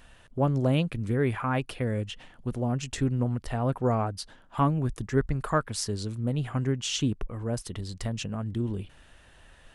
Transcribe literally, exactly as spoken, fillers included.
One lank and very high carriage with longitudinal metallic rods hung with the dripping carcasses of many hundred sheep arrested his attention unduly.